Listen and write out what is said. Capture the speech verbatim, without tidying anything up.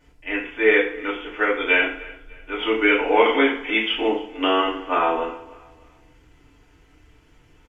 and said, Mister President, this will be an orderly, peaceful, non-violent